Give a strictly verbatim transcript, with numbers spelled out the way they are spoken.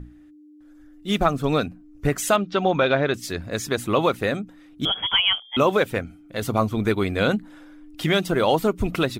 이 방송은 백삼 점 오 메가헤르츠 에스비에스 러브 에프엠, 러브 에프엠에서 방송되고 있는 김현철의 어설픈 클래식